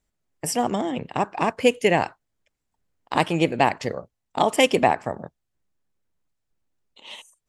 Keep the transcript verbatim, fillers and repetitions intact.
It's not mine. I, I picked it up. I can give it back to her. I'll take it back from her.